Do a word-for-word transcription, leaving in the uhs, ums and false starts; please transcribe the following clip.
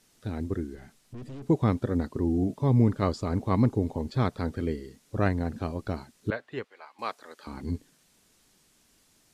ทหารเรือวิทยุเพื่อความตระหนักรู้ข้อมูลข่าวสารความมั่นคงของชาติทางทะเลรายงานข่าวอากาศและเทียบเวลามาตรฐาน